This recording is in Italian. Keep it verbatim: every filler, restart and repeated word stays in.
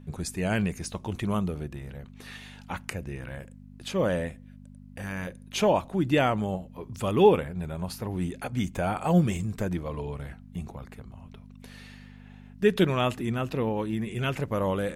in questi anni e che sto continuando a vedere accadere, cioè eh, ciò a cui diamo valore nella nostra vita aumenta di valore in qualche modo. Detto in, un alt- in, altro, in, in altre parole,